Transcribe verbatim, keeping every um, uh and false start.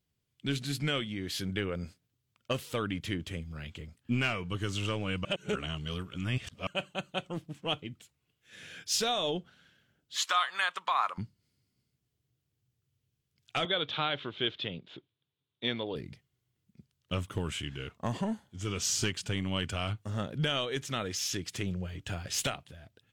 There's just no use in doing a thirty-two team ranking. No, because there's only about now, Miller, and they right. So, starting at the bottom, I've got a tie for fifteenth in the league. Of course you do. Uh huh. Is it a sixteen-way tie? Uh huh. No, it's not a sixteen-way tie. Stop that.